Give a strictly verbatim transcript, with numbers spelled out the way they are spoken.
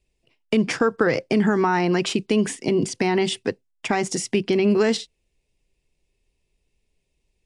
interpret in her mind. Like she thinks in Spanish, but tries to speak in English.